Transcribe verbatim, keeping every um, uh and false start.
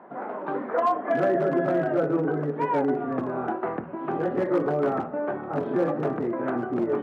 No i drodzy Państwo, długo nie czekaliśmy na trzeciego gola, a strzelcem tej bramki jest